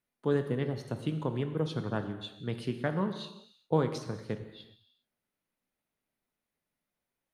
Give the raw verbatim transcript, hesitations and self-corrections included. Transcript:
Puede tener hasta cinco miembros honorarios, mexicanos o extranjeros.